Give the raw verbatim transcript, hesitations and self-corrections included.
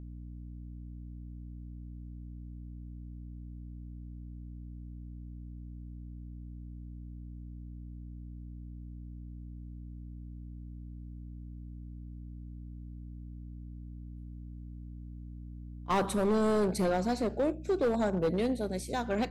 아, 저는 제가 사실 골프도 한 몇 년 전에 시작을